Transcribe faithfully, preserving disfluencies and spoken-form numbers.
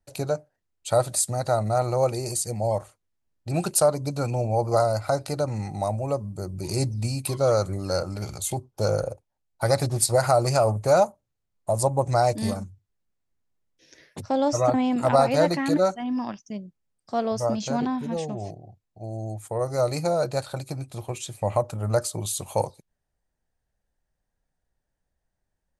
كده، مش عارف انت سمعت عنها، اللي هو الاي اس ام ار. دي ممكن تساعدك جدا النوم. هو بيبقى حاجه كده معموله ب- بايد دي كده، ل- لصوت آه، حاجات انت بتسبحي عليها او بتاع، هتظبط معاكي امم. يعني. خلاص هبعت تمام، هبعتها اوعدك لك اعمل كده. زي ما قلت لي. خلاص ماشي، هبعتها لك وانا كده هشوف. و... وفرجي عليها، دي هتخليك ان انت تخش في مرحله الريلاكس والاسترخاء.